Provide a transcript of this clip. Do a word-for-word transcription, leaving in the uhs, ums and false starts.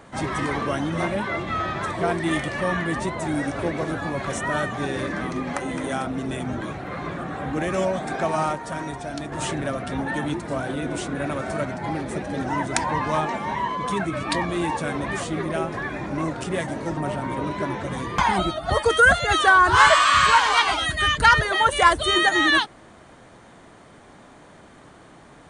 cyitiriwe Rwanyintare kandi igikombe cyitiriwe ibikorwa byo kubaka stade ya Minembwe. Ubwo rero tukaba cyane cyane dushimira abakinnyi byo bitwaye, dushimira n'abaturage dukomeye gufatanya muri izo bikorwa. Ikindi gikomeye cyane dushimira no kiriya gikorwa amajambere muri kano karere. Uko turashimye cyane kandi uyu munsi yatsinze bibiri